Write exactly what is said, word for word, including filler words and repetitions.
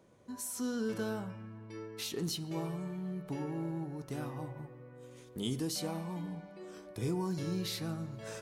似的深情忘不掉，你的笑对我一生